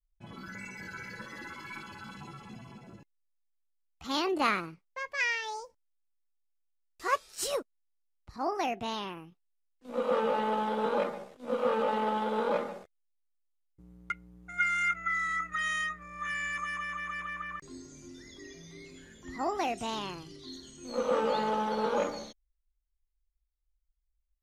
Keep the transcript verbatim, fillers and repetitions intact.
Panda. Bye-bye. Achoo! Polar bear. Polar bear.